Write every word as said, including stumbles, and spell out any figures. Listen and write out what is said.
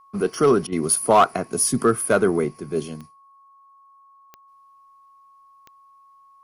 of the trilogy was fought at the super featherweight division.